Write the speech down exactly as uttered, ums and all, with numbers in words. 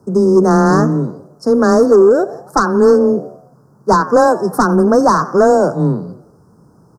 ดีนะใช่ไหมหรือฝั่งหนึ่งอยากเลิกอีกฝั่งหนึ่งไม่อยากเลิก